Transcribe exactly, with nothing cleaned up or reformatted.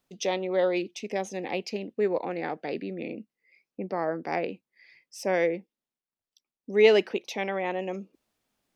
January two thousand eighteen, we were on our baby moon in Byron Bay. So really quick turnaround, and I'm